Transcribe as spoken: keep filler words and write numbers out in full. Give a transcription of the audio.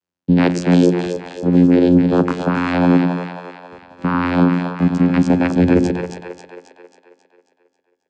Next week, we'll be reading the book File. File, the two messages.